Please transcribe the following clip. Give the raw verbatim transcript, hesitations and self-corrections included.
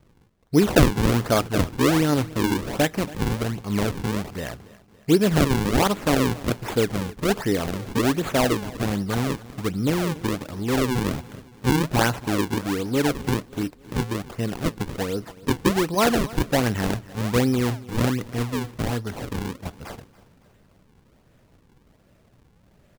We spent room talking about Juliana Foods' second album, Emotion is Dead. We've been having a lot of fun with episodes on Patreon, so we decided to try and bring it to the millions a little more. In the past, we will give you a little sneak peek of the ten episodes, but we would like to cut that in half and bring you one every five or six episodes.